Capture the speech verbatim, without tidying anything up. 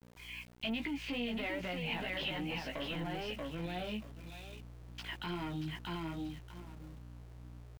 And you can see there that they have a canvas overlay. overlay. Um, um,